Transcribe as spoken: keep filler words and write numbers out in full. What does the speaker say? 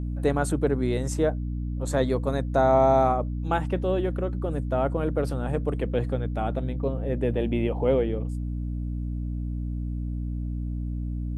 tema supervivencia, o sea, yo conectaba, más que todo yo creo que conectaba con el personaje porque pues conectaba también con, eh, desde el videojuego yo.